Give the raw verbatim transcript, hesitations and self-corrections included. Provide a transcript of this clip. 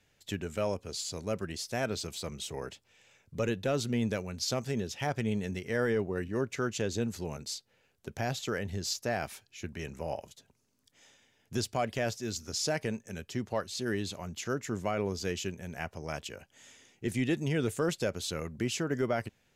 to develop a celebrity status of some sort, but it does mean that when something is happening in the area where your church has influence, the pastor and his staff should be involved. This podcast is the second in a two-part series on church revitalization in Appalachia. If you didn't hear the first episode, be sure to go back